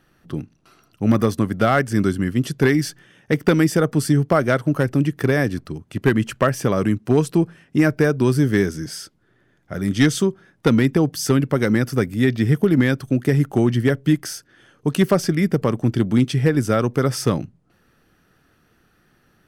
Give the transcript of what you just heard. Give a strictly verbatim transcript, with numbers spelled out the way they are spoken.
Uma das novidades em dois mil e vinte e três é que também será possível pagar com cartão de crédito, que permite parcelar o imposto em até doze vezes. Além disso, também tem a opção de pagamento da guia de recolhimento com Q R Code via Pix, o que facilita para o contribuinte realizar a operação.